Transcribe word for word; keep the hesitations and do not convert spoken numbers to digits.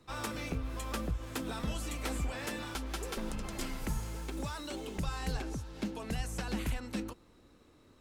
La música suena cuando tú bailas, pones a la gente con...